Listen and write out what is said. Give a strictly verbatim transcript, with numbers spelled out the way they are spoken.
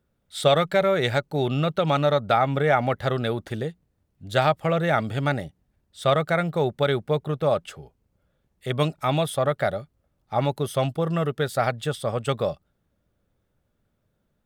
ସରକାର ଏହାକୁ ଉନ୍ନତମାନର ଦାମ୍‌ରେ ଆମଠାରୁ ନେଉଥିଲେ ଯାହାଫଳରେ ଆମ୍ଭେମାନେ ସରକାରଙ୍କ ଉପରେ ଉପକୃତ ଅଛୁ ଏବଂ ଆମ ସରକାର ଆମକୁ ସମ୍ପୂର୍ଣ୍ଣ ରୂପେ ସାହାଯ୍ୟ ସହଯୋଗ